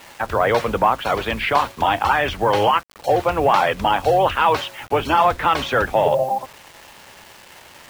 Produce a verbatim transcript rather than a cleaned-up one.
After I opened the box, I was in shock. My eyes were locked open wide. My whole house was now a concert hall.